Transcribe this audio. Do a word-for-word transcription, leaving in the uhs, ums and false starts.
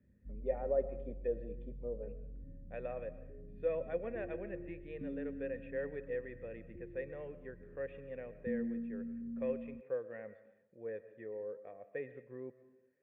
Yeah, I like to keep busy, keep moving. I love it. So I wanna I wanna dig in a little bit and share with everybody, because I know you're crushing it out there with your coaching programs, with your uh, Facebook group.